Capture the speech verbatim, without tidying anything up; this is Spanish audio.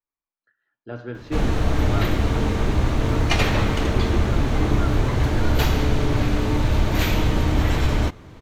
Las versiones más